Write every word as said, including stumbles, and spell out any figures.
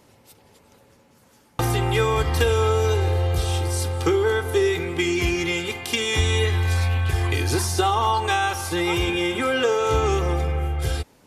Your touch, it's a perfect beat, and your kiss is a song I sing in your love.